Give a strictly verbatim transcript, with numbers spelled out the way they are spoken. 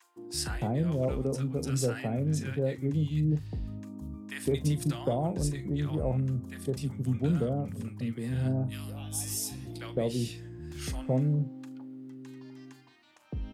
Sein, sein ja, oder, oder unser, unser Sein ist ja irgendwie definitiv da, da und, und irgendwie auch ein definitiv ein Wunder. Und von dem her, ja, es ist, glaube ich, schon